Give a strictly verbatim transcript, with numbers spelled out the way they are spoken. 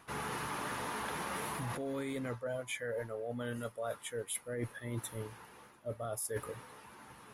A boy in a brown shirt and a woman in a black shirt spray painting a bicycle.